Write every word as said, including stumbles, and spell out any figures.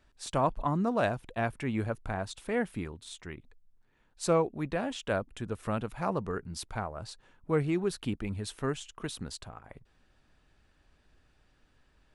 Stop on the left after you have passed Fairfield Street. So we dashed up to the front of Halliburton's palace, where he was keeping his first Christmastide.